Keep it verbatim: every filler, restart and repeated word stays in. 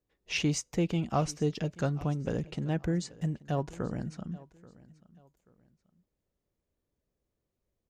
She is taken hostage at gunpoint by the kidnappers and held for ransom.